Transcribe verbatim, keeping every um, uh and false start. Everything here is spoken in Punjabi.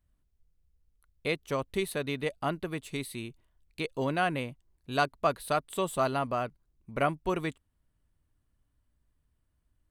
ਇਹ ਚੌਥੀ ਸਦੀ ਦੇ ਅੰਤ ਵਿੱਚ ਹੀ ਸੀ ਕਿ ਉਹਨਾਂ ਨੇ ਲਗਭਗ ਸੱਤ ਸੌ ਸਾਲਾਂ ਬਾਅਦ ਬ੍ਰਹਮਪੁਰ ਵਿੱਚ